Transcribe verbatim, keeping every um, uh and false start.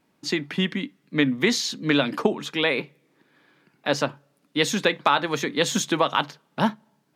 set Pippi, men hvis melankolsk lag. Altså, jeg synes da ikke bare, det var sjovt. Jeg synes, det var ret... Hvad?